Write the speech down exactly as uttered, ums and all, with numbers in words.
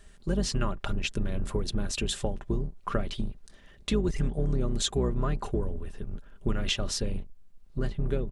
"Let us not punish the man for his master's fault, Will," cried he. "Deal with him only on the score of my quarrel with him, when I shall say, 'Let him go.'"